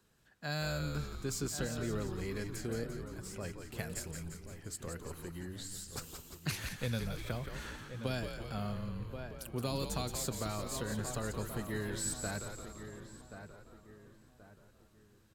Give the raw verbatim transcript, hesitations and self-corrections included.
And this is certainly related to it. It's like canceling historical figures in a nutshell. But um, with all the talks about certain historical figures that